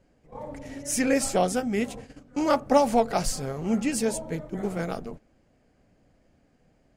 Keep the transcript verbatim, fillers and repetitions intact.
silenciosamente, uma provocação, um desrespeito do governador.